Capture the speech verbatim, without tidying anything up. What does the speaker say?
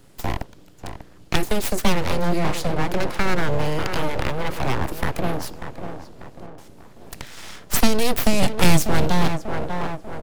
I think she's got an angle here. She's working a con on me, and I'm gonna figure out what the fuck it is. So you need to play as Wanda.